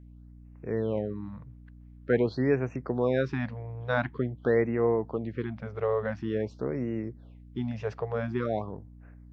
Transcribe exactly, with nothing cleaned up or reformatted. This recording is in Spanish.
Em, pero sí, es así como de hacer un narco imperio con diferentes drogas y esto, y inicias como desde abajo.